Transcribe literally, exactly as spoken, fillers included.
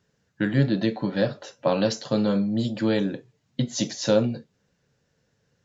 Le lieu de découverte, par l'astronome Miguel Itzigson,